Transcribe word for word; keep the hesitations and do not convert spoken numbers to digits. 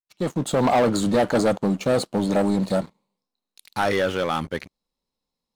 Štefucom, Alex, vďaka za tvoj čas, pozdravujem ťa. A ja želám pekne.